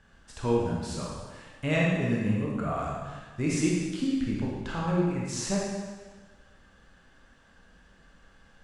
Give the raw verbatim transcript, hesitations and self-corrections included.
told them so. And in the name of God, they seek to keep people tied in set